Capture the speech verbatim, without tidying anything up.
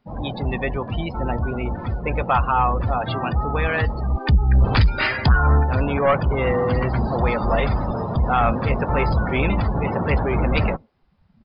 each individual piece, and I really think about how uh, she wants to wear it. Now, New York is a way of life. Um, it's a place to dream. It's a place where you can make it.